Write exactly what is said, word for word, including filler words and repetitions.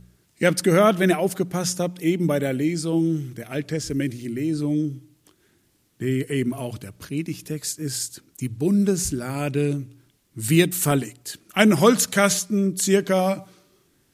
Ihr habt es gehört, wenn ihr aufgepasst habt, eben bei der Lesung, der alttestamentlichen Lesung, die eben auch der Predigtext ist, die Bundeslade wird verlegt. Ein Holzkasten, circa